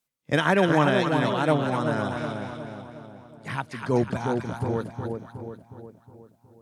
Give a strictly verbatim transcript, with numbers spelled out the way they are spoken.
And I don't want to, you know, I don't want to have to go back and forth.